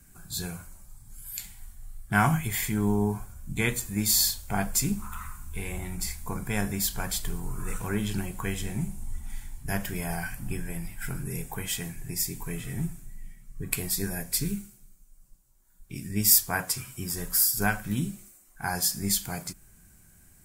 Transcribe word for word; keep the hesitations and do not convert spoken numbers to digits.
zero. Now if you get this part and compare this part to the original equation that we are given from the equation, this equation, we can see that this part is exactly as this part.